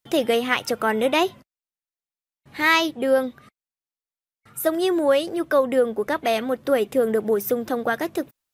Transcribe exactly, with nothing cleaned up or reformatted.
thể gây hại cho con nữa đấy. hai. Đường. Giống như muối, nhu cầu đường của các bé một tuổi thường được bổ sung thông qua các thực